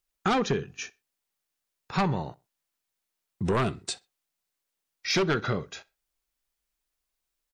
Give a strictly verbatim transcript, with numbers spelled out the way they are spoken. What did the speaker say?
outage, pummel, brunt, sugarcoat.